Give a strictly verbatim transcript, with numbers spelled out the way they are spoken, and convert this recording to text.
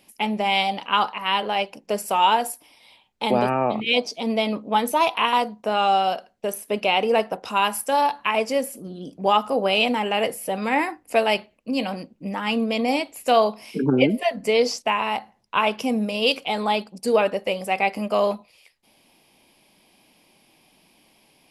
and then I'll add like the sauce and the Wow. spinach. And then once I add the the spaghetti, like the pasta, I just l- walk away and I let it simmer for like, you know, nine minutes. So it's Mhm. a dish that I can make and like do other things. Like I can go